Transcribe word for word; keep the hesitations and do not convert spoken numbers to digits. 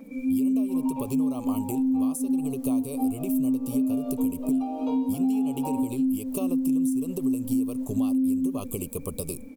இரண்டாயிரத்து பதினோராம் ஆண்டில் வாசகர்களுக்காக ரெடிஃப் நடத்திய கருத்து கணிப்பில் இந்திய நடிகர்களில் எக்காலத்திலும் சிறந்து விளங்கியவர் குமார் என்று வாக்களிக்கப்பட்டது.